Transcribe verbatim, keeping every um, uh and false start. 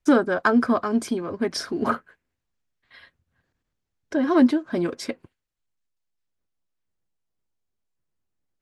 色的 uncle auntie 们会出，对，他们就很有钱。